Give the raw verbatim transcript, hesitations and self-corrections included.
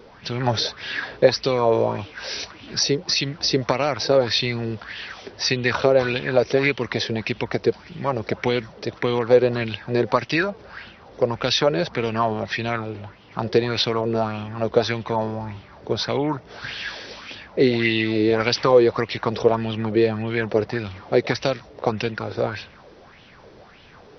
Tuvimos esto sin, sin, sin parar, ¿sabes? Sin, sin dejar el, el Athletic, porque es un equipo que te, bueno, que puede, te puede volver en el, en el partido con ocasiones, pero no, al final han tenido solo una, una ocasión con, con Saúl. Y el resto yo creo que controlamos muy bien, muy bien el partido. Hay que estar contentos, ¿sabes?